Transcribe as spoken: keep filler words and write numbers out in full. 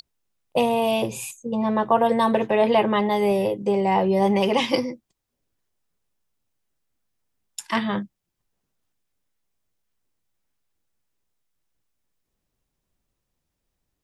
Eh, sí, no me acuerdo el nombre, pero es la hermana de, de la viuda negra. Ajá.